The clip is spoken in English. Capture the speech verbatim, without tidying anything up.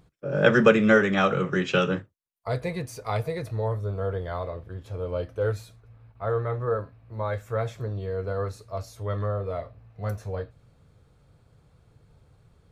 Uh, everybody nerding out over each other. I think it's I think it's more of the nerding out over each other. Like there's I remember my freshman year there was a swimmer that went to like